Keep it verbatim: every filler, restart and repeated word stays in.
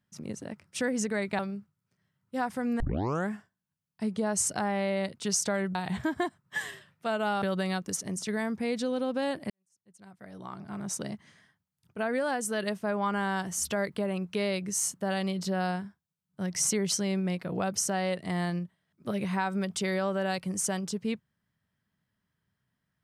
his music. I'm sure he's a great guy. Um, yeah, from there, I guess I just started by, but uh, building up this Instagram page a little bit. It's, it's not very long, honestly. But I realized that if I want to start getting gigs, that I need to like seriously make a website and like have material that I can send to people.